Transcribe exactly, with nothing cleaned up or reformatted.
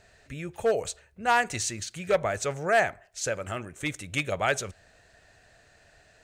P U cores, ninety-six gigabytes of RAM, seven hundred fifty gigabytes of